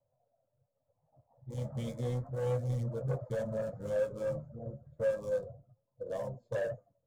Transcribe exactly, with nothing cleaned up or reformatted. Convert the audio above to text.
He became friendly with the camera driver who traveled alongside.